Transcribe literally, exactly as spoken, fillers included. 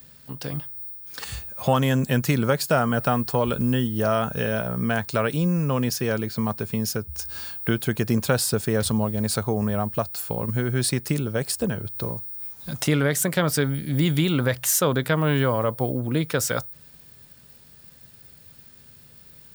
någonting. Har ni en, en tillväxt där med ett antal nya eh, mäklare in och ni ser liksom att det finns ett, du uttrycker ett intresse för er som organisation och er plattform. Hur, hur ser tillväxten ut då? Tillväxten kan man säga, vi vill växa och det kan man ju göra på olika sätt.